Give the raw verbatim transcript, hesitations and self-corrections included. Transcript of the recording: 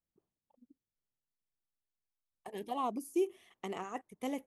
انا طالعه بصي، انا قعدت ثلاث